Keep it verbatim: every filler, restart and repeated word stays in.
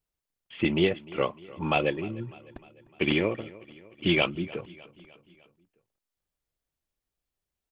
Siniestro, Madeleine, Prior y Gambito.